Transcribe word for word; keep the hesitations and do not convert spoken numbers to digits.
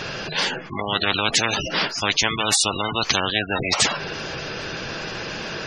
معادلات حاکم بر سالن را تغییر دهید.